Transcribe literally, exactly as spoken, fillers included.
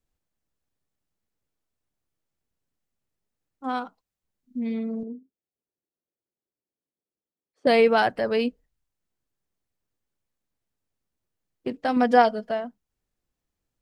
हाँ। हम्म। सही बात है भाई। कितना मजा आता था।